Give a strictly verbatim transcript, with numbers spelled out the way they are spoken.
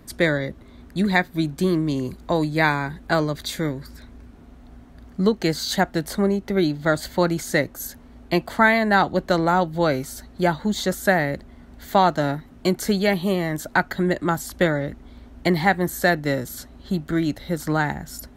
Spirit, you have redeemed me, O Yah, El of truth. Lucas chapter twenty-three, verse forty-six. And crying out with a loud voice, Yahusha said, Father, into your hands I commit my spirit. And having said this, he breathed his last.